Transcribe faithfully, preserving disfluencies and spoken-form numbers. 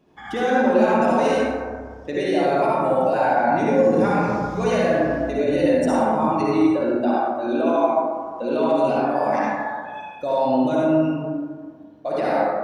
Trên mười lăm tuổi thì bây giờ bắt buộc là nếu người thân có gia đình thì về gia đình sống không thì đi tự tập, tự lo, tự lo tự làm hỏi. Còn bên bảo trợ